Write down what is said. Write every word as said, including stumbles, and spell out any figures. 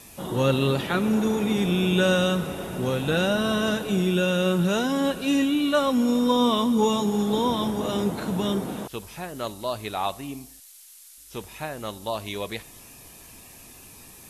والحمد لله ولا إله إلا الله والله أكبر سبحان الله العظيم سبحان الله وبحمده